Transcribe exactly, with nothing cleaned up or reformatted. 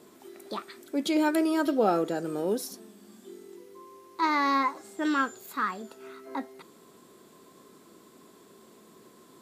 Yeah. Would you have any other wild animals? Uh, some outside. A